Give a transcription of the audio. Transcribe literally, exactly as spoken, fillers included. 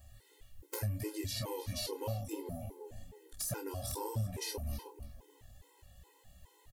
بنده شاه شماییم، ثناخوان شما.